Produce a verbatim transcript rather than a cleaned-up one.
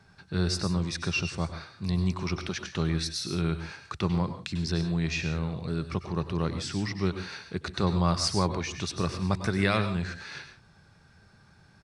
stanowiska szefa niku, że ktoś, kto jest, kto ma, kim zajmuje się prokuratura i służby, kto ma słabość do spraw materialnych,